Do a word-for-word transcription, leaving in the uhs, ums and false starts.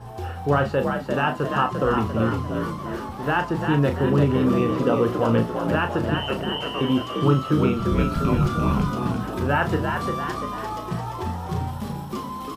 where I said, that's a top thirty team. That's a team that can win a game in the N C double A tournament. That's a team that maybe win two games. That's it. That's it. That's it.